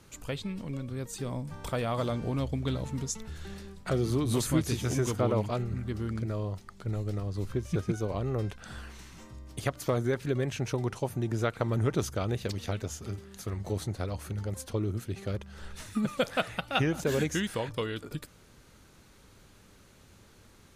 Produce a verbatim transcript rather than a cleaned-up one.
sprechen. Und wenn du jetzt hier drei Jahre lang ohne rumgelaufen bist, also so, so fühlt sich das jetzt gerade auch an. Gewöhnen. Genau, genau, genau. So fühlt sich das jetzt auch an. Und ich habe zwar sehr viele Menschen schon getroffen, die gesagt haben, man hört das gar nicht, aber ich halte das äh, zu einem großen Teil auch für eine ganz tolle Höflichkeit. Hilft aber nichts.